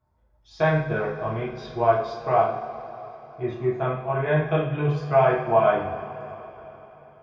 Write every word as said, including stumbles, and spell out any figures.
Center on each white stripe is with an oriental blue stripe wide.